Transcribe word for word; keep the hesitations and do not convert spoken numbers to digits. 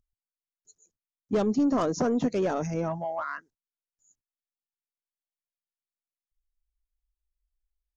任天堂新出嘅遊戲我冇玩